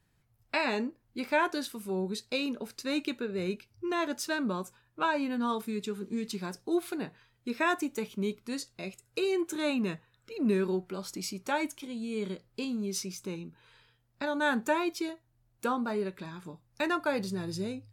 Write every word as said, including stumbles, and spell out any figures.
En je gaat dus vervolgens één of twee keer per week naar het zwembad waar je een half uurtje of een uurtje gaat oefenen. Je gaat die techniek dus echt intrainen. Die neuroplasticiteit creëren in je systeem. En dan na een tijdje, dan ben je er klaar voor. En dan kan je dus naar de zee.